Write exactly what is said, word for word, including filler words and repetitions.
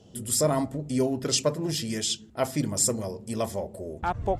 do sarampo e outras patologias, afirma Samuel Ilavoco. Há pouco